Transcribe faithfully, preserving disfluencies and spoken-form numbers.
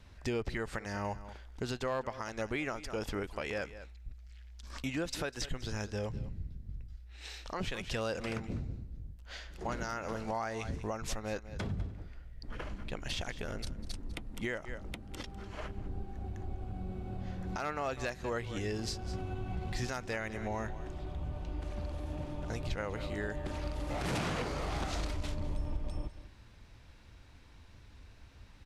do up here for now. There's a door behind there, but you don't have to go through it quite yet. You do have to fight this Crimson Head, though. I'm just gonna kill it. I mean, why not? I mean, why run from it? Get my shotgun. Yeah. I don't know exactly where he is, because he's not there anymore. I think he's right over here.